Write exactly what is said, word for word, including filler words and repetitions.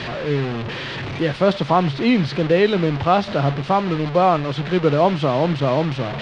øh, ja, først og fremmest en skandale med en præst, der har befamlet nogle børn, og så griber det om sig og om sig og om sig.